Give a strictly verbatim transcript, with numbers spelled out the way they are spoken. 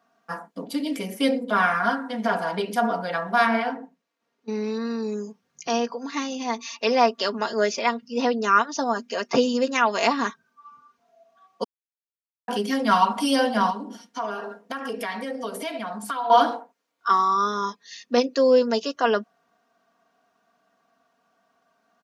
À, tổ chức những cái phiên tòa á, phiên tòa giả định cho mọi người đóng vai á. Ừm, ê cũng hay ha. Ý là kiểu mọi người sẽ đăng ký theo nhóm xong rồi kiểu thi với nhau vậy á hả? Đăng ký theo nhóm, thi theo nhóm, hoặc là đăng ký cá nhân rồi xếp nhóm sau á. Ờ, bên tôi mấy cái câu lạc